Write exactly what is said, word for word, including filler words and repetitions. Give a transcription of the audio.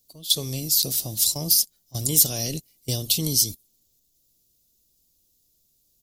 Consommé sauf en France, en Israël et en Tunisie.